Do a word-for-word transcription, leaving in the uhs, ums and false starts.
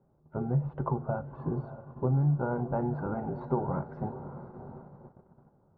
For mystical purposes, women burn benzo in the storax in